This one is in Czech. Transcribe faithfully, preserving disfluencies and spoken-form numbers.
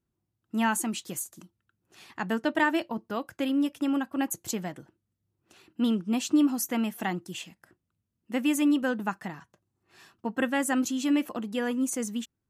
Měla jsem štěstí. A byl to právě Otto, který mě k němu nakonec přivedl. Mým dnešním hostem je František. Ve vězení byl dvakrát. Poprvé za mřížemi v oddělení se zvýšenou